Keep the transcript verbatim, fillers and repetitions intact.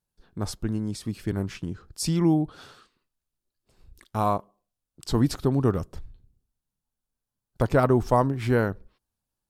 na splnění svých finančních cílů. A co víc k tomu dodat? Tak já doufám, že